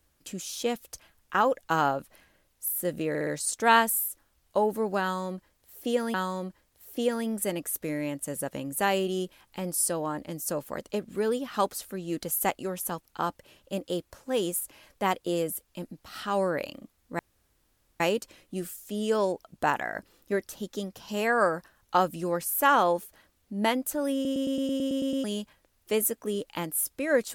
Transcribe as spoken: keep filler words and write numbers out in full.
to shift out of severe stress, overwhelm, feeling, feelings and experiences of anxiety, and so on and so forth. It really helps for you to set yourself up in a place that is empowering, right? Right? You feel better. You're taking care of yourself mentally, physically, and spiritually.